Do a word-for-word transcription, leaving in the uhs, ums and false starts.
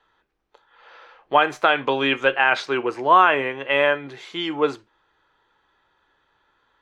Weinstein believed that Ashley was lying, and he was